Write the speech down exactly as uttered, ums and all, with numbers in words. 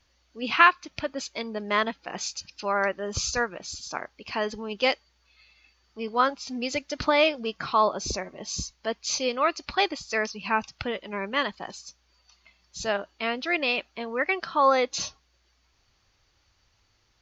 we have to put this in the manifest for the service to start, because when we get we want some music to play, we call a service. But to, in order to play the service, we have to put it in our manifest. So Android name, and we're going to call it